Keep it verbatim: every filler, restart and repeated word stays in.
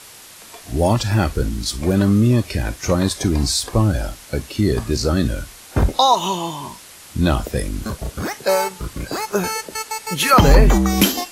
What happens when a meerkat tries to inspire a kid designer? Oh. Nothing. Uh, uh, Johnny?